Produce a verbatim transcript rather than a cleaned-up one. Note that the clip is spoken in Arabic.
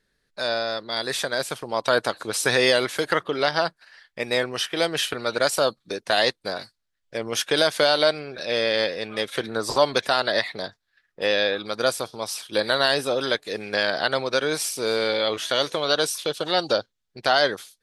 آه معلش انا اسف لمقاطعتك، بس هي الفكرة كلها ان المشكلة مش في المدرسة بتاعتنا. المشكلة فعلا آه ان في النظام بتاعنا احنا، آه المدرسة في مصر. لان انا عايز اقول لك ان انا مدرس، آه او اشتغلت مدرس في فنلندا، انت عارف.